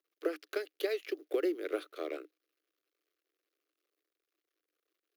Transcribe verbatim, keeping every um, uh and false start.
پرٛٮ۪تھ کانٛہہ کیٛازِ چھُکھ گۄڈَے مےٚ راہ کھاران؟